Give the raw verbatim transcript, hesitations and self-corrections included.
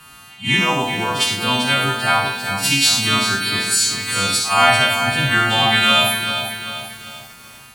You know what works, but don't ever tout it and teach the younger kids, because I have been here long enough.